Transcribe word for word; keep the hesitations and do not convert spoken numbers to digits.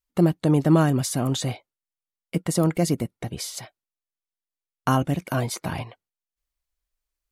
käsittämättömintä maailmassa on se, että se on käsitettävissä. Albert Einstein.